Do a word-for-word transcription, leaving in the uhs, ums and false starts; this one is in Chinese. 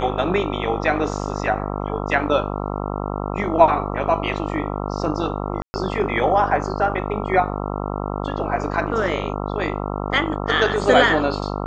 有能力，你有这样的思想，有这样的欲望，你要到别处去，甚至你只是去旅游啊，还是在那边定居啊，最终还是看你自己。对，所以但这个就是来说呢，